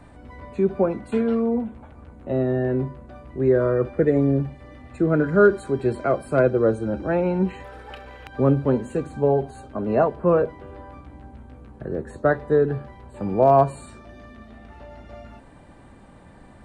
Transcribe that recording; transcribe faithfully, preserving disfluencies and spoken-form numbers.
two point two, and we are putting two hundred hertz, which is outside the resonant range. one point six volts on the output, as expected, some loss.